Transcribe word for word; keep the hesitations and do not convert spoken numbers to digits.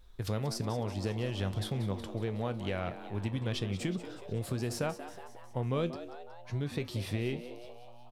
Et vraiment, c'est marrant, je disais à Miel, j'ai l'impression de me retrouver, moi, il y a, au début de ma chaîne YouTube, où on faisait ça en mode, je me fais kiffer,